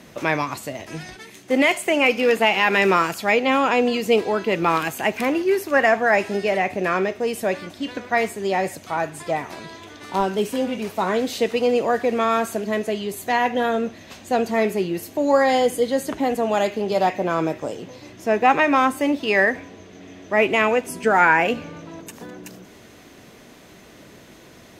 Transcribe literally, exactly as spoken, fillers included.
my moss in. The next thing I do is I add my moss. Right now I'm using orchid moss. I kind of use whatever I can get economically so I can keep the price of the isopods down. Um, they seem to do fine shipping in the orchid moss. Sometimes I use sphagnum, sometimes I use forest. It just depends on what I can get economically. So I've got my moss in here. Right now it's dry.